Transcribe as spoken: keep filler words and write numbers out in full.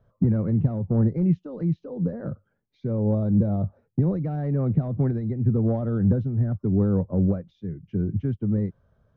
you know, in California, and he's still he's still there. So, and uh, the only guy I know in California that can get into the water and doesn't have to wear a wetsuit, just to make.